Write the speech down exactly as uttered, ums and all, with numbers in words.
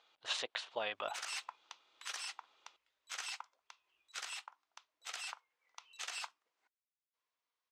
the sixth flavor.